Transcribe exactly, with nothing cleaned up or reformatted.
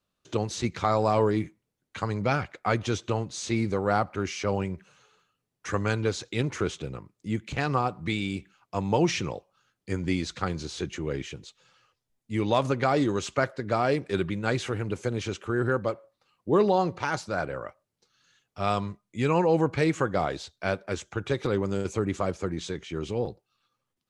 don't see Kyle Lowry coming back. I just don't see the Raptors showing tremendous interest in him. You cannot be emotional in these kinds of situations. You love the guy, you respect the guy. It'd be nice for him to finish his career here, but we're long past that era. Um, you don't overpay for guys, at as particularly when they're thirty-five, thirty-six years old.